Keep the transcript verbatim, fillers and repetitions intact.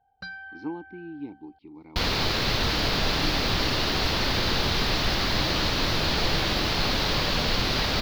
Золотые яблоки воровали.